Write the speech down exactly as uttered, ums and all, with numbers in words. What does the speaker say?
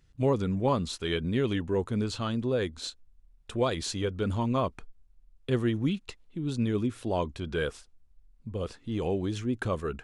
More than once they had nearly broken his hind legs. Twice he had been hung up. Every week he was nearly flogged to death. But he always recovered.